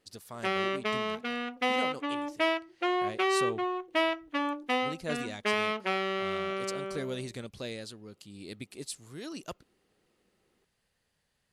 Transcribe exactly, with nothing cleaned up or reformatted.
is defined by what we do not know. We don't know anything, right? So Malik has the accident. Uh, it's unclear whether he's going to play as a rookie. It be- it's really up